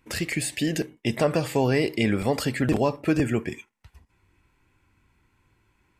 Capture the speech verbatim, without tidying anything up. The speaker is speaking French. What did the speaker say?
Le tricuspide est imperforé et le ventricule droit peu développé.